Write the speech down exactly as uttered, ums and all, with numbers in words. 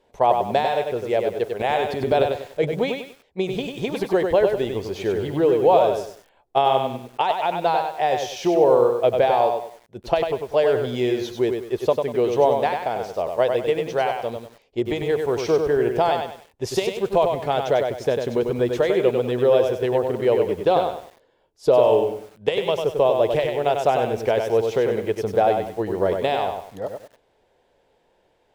problematic? Does he have a different attitude about it? Like we, I mean, he he was a great player for the Eagles this year. He really was. Um, I, I'm not as sure about the type of player he is with if something goes wrong, that kind of stuff, right? Like they didn't draft him. He'd been here for a short period of time. The Saints were talking contract extension with him. They traded him when they realized that they weren't going to be able to get done. So they must have thought, like, hey, we're not signing this guy, so let's trade him and get some value for you right now. Yep.